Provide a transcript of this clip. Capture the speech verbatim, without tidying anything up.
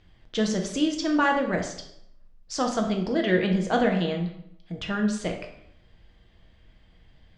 Joseph seized him by the wrist, saw something glitter in his other hand, and turned sick.